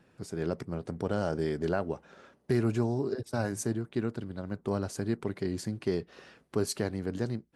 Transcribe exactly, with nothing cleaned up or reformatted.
Pues sería la primera temporada de, del agua. Pero yo, o sea, en serio quiero terminarme toda la serie porque dicen que, pues que a nivel de, anim-